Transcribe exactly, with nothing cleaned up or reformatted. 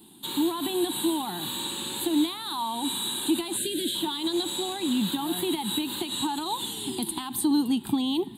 scrubbing the floor. So now, do you guys see the shine on the floor? You don't see that big thick puddle. It's absolutely clean.